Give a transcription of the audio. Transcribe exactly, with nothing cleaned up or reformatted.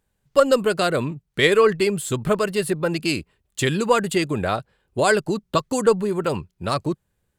ఒప్పందం ప్రకారం payroll team శుభ్రపరిచే సిబ్బందికి చెల్లుబాటు చేయకుండా వాళ్లకు తక్కువ డబ్బు ఇవ్వడం నాకు